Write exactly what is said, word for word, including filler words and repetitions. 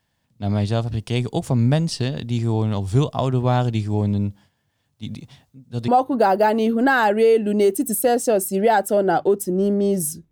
naar mijzelf heb gekregen. Ook van mensen die gewoon al veel ouder waren, die gewoon een... Die, die, dat ik...